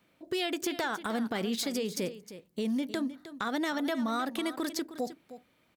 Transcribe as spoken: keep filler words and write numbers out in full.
കുപ്പിയടിച്ചിട്ടാ അവൻ പരീക്ഷ ജയിച്ച്. എന്നിട്ടും അവൻ അവന്റെ മാർക്കിനെ കുറിച്ച്